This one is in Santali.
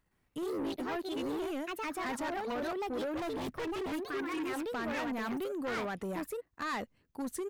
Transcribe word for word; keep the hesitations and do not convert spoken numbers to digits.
ᱤᱧ ᱢᱤᱫ ᱦᱚᱲ ᱠᱤᱨᱤᱧᱤᱭᱟᱹ ᱟᱡᱟᱜ ᱦᱚᱨᱚᱜ ᱯᱩᱨᱟᱹᱣ ᱞᱟᱹᱜᱤᱫ ᱯᱟᱸᱡᱟ ᱧᱟᱢ ᱨᱤᱧ ᱜᱚᱲᱚ ᱟᱫᱮᱭᱟ ᱟᱨ ᱠᱩᱥᱤᱧ